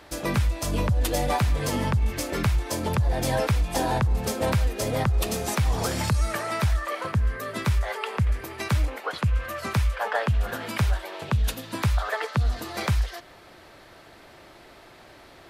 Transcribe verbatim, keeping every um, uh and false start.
y volver a ti. Cada día olvidarte me volveré a pensar. Que han caído las víctimas de mi vida. Ahora que todo